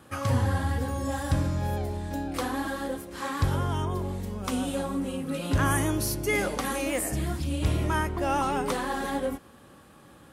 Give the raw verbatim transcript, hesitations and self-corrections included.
God of love, God of power, the only reason I am still here, I am still here. My God. God of